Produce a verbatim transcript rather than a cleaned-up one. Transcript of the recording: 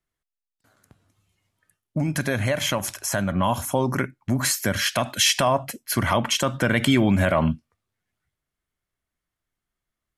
Unter der Herrschaft seiner Nachfolger wuchs der Stadtstaat zur Hauptstadt der Region heran.